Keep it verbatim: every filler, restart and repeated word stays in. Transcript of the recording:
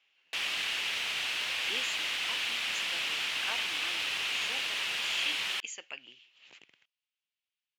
Песня пахнет с тобой, карман, золото, щит и сапоги.